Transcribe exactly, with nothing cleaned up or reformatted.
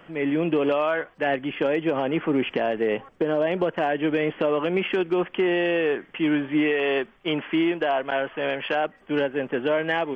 میلیون دلار در گیشه‌های جهانی فروش کرده. بنابراین با توجه به این سابقه میشد گفت که پیروزی این فیلم در مراسم امشب دور از انتظار نبود.